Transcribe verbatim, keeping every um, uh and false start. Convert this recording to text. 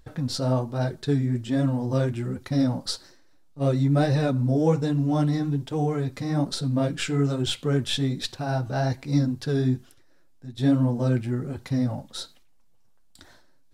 reconcile back to your general ledger accounts. Uh, you may have more than one inventory account, so make sure those spreadsheets tie back into the general ledger accounts.